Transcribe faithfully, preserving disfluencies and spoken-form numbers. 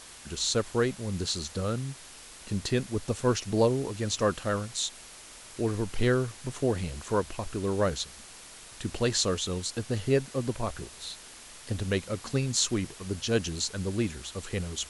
Just separate when this is done, content with the first blow against our tyrants, or to prepare beforehand for a popular rising, to place ourselves at the head of the populace, and to make a clean sweep of the judges and the leaders of Hanno's